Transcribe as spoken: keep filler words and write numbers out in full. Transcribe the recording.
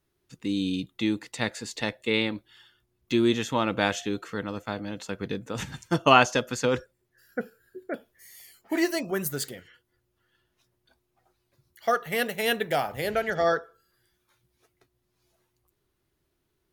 the Duke Texas Tech game. Do we just want to bash Duke for another five minutes like we did the, the last episode? Who do you think wins this game? Heart, hand, hand to God. Hand on your heart.